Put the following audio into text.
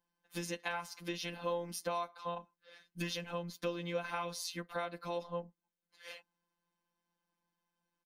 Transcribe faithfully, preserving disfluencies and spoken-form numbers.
Visit ask vision homes dot com. Vision Homes, building you a house you're proud to call home.